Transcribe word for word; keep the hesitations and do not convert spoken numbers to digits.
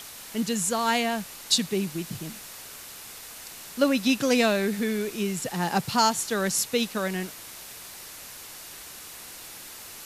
and desire to be with him. Louis Giglio, who is a pastor, a speaker, and an